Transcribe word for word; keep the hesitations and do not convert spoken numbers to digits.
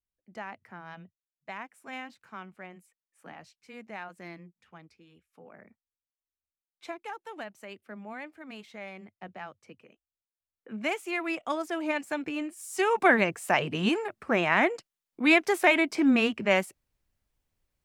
dot com backslash conference slash two thousand twenty-four. Check out the website for more information about ticketing. This year, we also have something super exciting planned. We have decided to make this